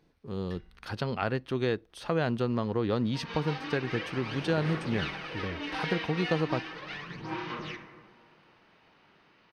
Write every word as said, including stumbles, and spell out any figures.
어, 가장 아래쪽에 사회안전망으로 연 이십 퍼센트짜리 대출을 무제한 해주면 네. 다들 거기 가서 받